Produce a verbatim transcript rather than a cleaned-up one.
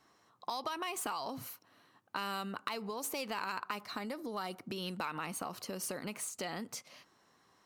all by myself. Um, I will say that I kind of like being by myself to a certain extent.